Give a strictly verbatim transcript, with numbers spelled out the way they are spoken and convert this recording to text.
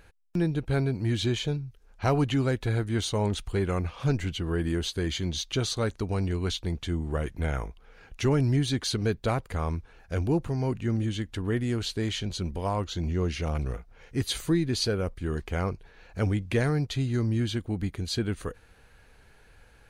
An independent musician? How would you like to have your songs played on hundreds of radio stations just like the one you're listening to right now? Join music submit dot com and we'll promote your music to radio stations and blogs in your genre. It's free to set up your account, and we guarantee your music will be considered for